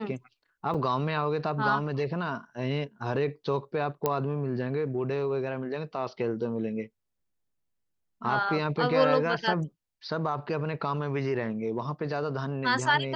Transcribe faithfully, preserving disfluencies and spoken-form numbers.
हम्म। के। आप गांव में आओगे तो आप गांव हाँ। में देखे ना, ये हर एक चौक पे आपको आदमी मिल जाएंगे, बूढ़े वगैरह मिल जाएंगे, ताश खेलते हुए मिलेंगे। आपके हाँ, यहाँ पे और क्या वो लोग रहेगा, सब बताते। सब आपके अपने काम में बिजी रहेंगे, वहां पे ज्यादा ध्यान हाँ, ध्यान सारे नहीं।